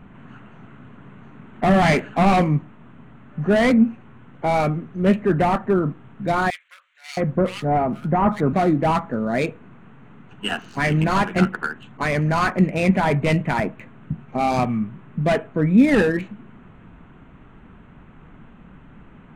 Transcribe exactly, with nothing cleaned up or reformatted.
All right, um, Greg, um, Mister Doctor Guy, um, Doctor, probably Doctor, right? Yes. I'm not an, I am not an anti-dentite, um, but for years